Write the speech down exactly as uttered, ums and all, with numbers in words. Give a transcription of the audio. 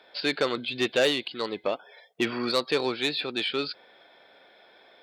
comme du détail et qui n'en est pas, et vous vous interrogez sur des choses